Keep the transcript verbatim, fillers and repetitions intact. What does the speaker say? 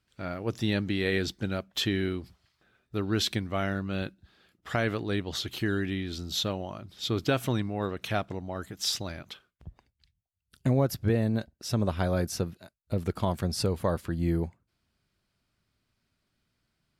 uh, what the M B A has been up to, the risk environment, private label securities, and so on. So it's definitely more of a capital market slant. And what's been some of the highlights of, of the conference so far for you?